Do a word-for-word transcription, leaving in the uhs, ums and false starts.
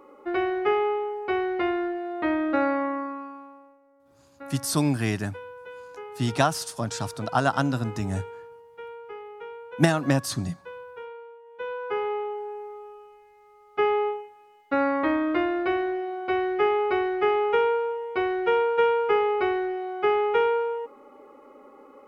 wie Zungenrede, wie Gastfreundschaft und alle anderen Dinge mehr und mehr zunehmen.